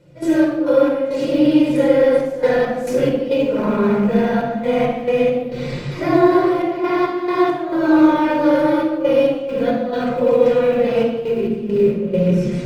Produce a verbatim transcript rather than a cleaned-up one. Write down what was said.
Oh, Jesus, asleep on the bed. The cat are the big, the poor baby.